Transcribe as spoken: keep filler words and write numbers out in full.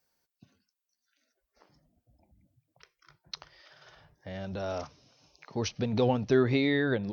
And uh, of course, been going through here and